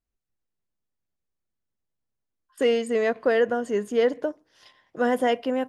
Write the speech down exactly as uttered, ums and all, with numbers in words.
Sí, sí me acuerdo, sí es cierto. Mae, ¿sabe qué me